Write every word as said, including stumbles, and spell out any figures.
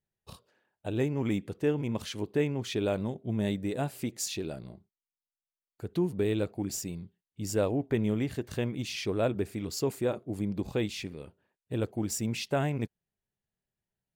עלינו להיפטר ממחשבותינו שלנו ומהידיעה פיקס שלנו. כתוב באל הקולסים, היזהרו פן יוליך אתכם איש שולל בפילוסופיה ובמדוכי שבר. אל הקולסים שתיים